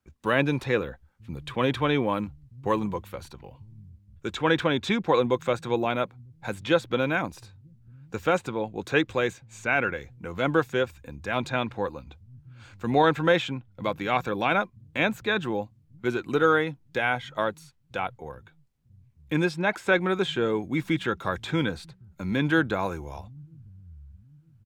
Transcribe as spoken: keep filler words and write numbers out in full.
with Brandon Taylor from the twenty twenty-one Portland Book Festival. The twenty twenty-two Portland Book Festival lineup has just been announced. The festival will take place Saturday, November fifth in downtown Portland. For more information about the author lineup and schedule, visit literary dash arts dot org. In this next segment of the show, we feature cartoonist Aminder Dhaliwal.